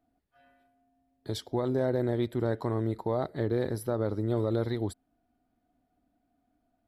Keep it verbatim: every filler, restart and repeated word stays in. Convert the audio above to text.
Eskualdearen egitura ekonomikoa ere ez da berdina udalerri guztietan.